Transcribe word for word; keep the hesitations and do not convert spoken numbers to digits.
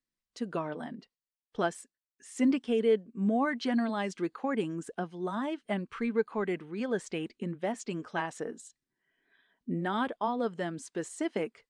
to Garland, plus syndicated, more generalized recordings of live and pre-recorded real estate investing classes. Not all of them specific